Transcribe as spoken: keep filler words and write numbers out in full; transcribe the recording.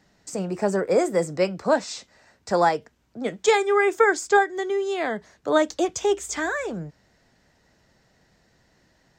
because there is this big push to like, you know, January first, starting the new year. But like, it takes time.